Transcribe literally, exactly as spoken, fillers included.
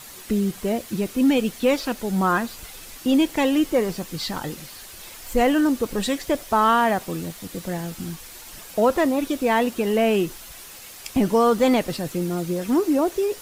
Πείτε γιατί μερικές από εμάς είναι καλύτερες από τις άλλες. Θέλω να μου το προσέξετε πάρα πολύ αυτό το πράγμα. Όταν έρχεται η άλλη και λέει εγώ δεν έπεσα θύμα βιασμού, διότι